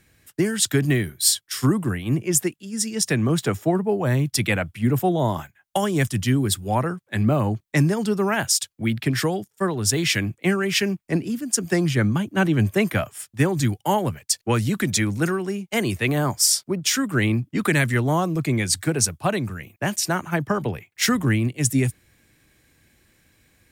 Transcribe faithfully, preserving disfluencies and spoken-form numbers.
There's good news. TruGreen is the easiest and most affordable way to get a beautiful lawn. All you have to do is water and mow, and they'll do the rest. Weed control, fertilization, aeration, and even some things you might not even think of. They'll do all of it, while you can do literally anything else. With TruGreen, you can have your lawn looking as good as a putting green. That's not hyperbole. TruGreen is the